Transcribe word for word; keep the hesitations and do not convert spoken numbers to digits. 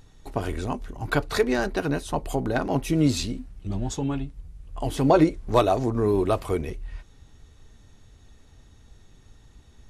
Par exemple, on capte très bien Internet sans problème en Tunisie. Même en Somalie. En Somalie, voilà, vous nous l'apprenez.